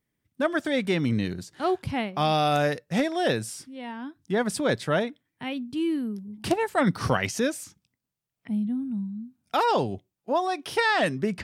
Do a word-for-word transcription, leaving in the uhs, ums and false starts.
Number three, gaming news. Okay. Uh, hey, Liz. Yeah? You have a Switch, right? I do. Can it run Crysis? I don't know. Oh, well, it can, because